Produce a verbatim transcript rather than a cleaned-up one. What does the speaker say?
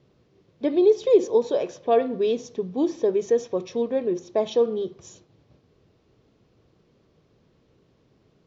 the ministry is also exploring ways to boost services for children with special needs